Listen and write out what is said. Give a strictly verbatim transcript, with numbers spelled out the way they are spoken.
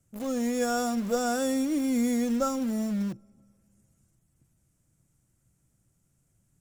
قضي بينهم